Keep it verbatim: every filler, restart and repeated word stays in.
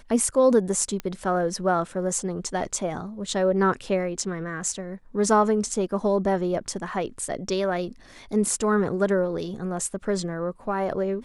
I scolded the stupid fellows well for listening to that tale, which I would not carry to my master, resolving to take a whole bevy up to the heights at daylight and storm it literally unless the prisoner were quietly